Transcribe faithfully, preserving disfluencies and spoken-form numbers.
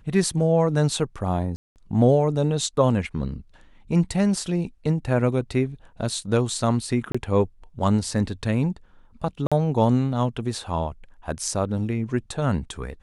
It is more than surprise, more than astonishment, intensely interrogative, as though some secret hope once entertained, but long gone out of his heart, had suddenly returned to it.